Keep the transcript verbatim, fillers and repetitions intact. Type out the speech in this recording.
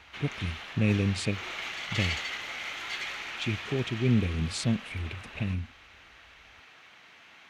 Brooklyn, Nayland said, there. She had caught a window in the sunk field of the plane.